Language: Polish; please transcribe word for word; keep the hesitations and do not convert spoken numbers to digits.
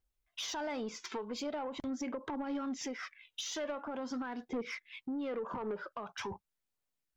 Szaleństwo wyzierało się z jego pałających, szeroko rozwartych, nieruchomych oczu.